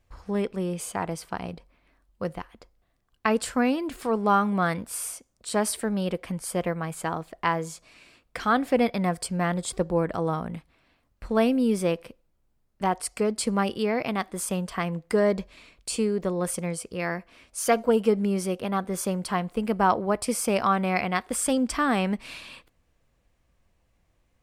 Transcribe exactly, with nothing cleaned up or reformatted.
completely satisfied with that. I trained for long months just for me to consider myself as confident enough to manage the board alone, play music that's good to my ear and at the same time good to the listener's ear, segue good music and at the same time think about what to say on air and at the same time